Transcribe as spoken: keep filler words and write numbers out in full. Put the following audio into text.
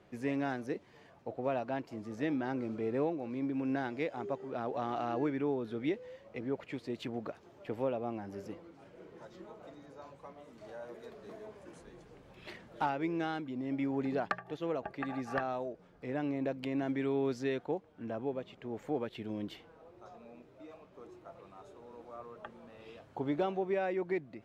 zenganze okubalaga nti nzize mmange mbeerewo ng'omuyimbi munnange ampa awa ebirowoozo bye ebyokukyusa ekibuga kyova olaba nga nzize abiŋŋambye ne mbiwulira tosobola kukiririzaawo era ngenda kgenda mbirowoozeeko ndabe oba kituufu oba kirungi ku bigambo byayogedde